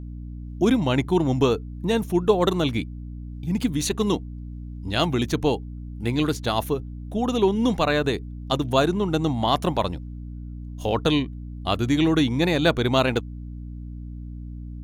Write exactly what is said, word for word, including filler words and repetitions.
ഒരു മണിക്കൂർ മുമ്പ് ഞാൻ ഫുഡ് ഓഡർ നൽകി, എനിക്ക് വിശക്കുന്നു. ഞാൻ വിളിച്ചപ്പോ നിങ്ങളുടെ സ്റ്റാഫ് കൂടുതൽ ഒന്നും പറയാതെ അത് വരുന്നുണ്ടെന്ന് മാത്രം പറഞ്ഞു. ഹോട്ടൽ അതിഥികളോട് ഇങ്ങനെയല്ല പെരുമാറേണ്ടത്.